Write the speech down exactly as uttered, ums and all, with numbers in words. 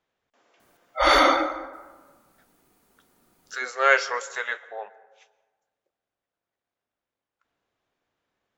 Ты знаешь Ростелеком.